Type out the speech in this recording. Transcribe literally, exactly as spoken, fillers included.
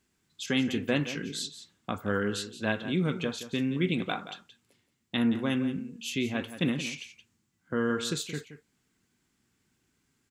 strange adventures of hers that you have just been reading about. And when she had finished, her sister